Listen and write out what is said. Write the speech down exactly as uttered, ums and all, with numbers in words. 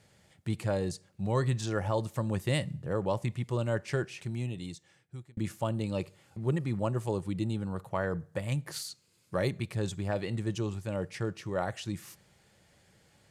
because mortgages are held from within. There are wealthy people in our church communities who can be funding. Like, wouldn't it be wonderful if we didn't even require banks, right? Because we have individuals within our church who are actually